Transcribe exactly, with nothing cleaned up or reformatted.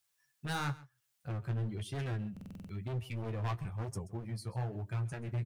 那呃，可能有些人有一定品味的话，可能会走过去说：“哦，我刚刚在那边